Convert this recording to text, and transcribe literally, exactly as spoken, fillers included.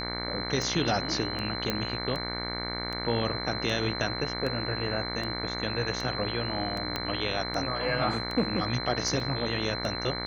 que es ciudad según aquí en México por cantidad de habitantes, pero en realidad en cuestión de desarrollo no, no llega tanto. No llega. A, a mi parecer no llega tanto.